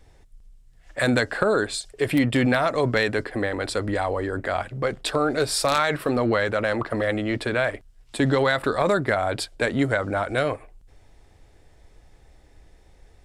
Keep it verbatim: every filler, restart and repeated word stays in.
And the curse, if you do not obey the commandments of Yahweh your God, but turn aside from the way that I am commanding you today, to go after other gods that you have not known.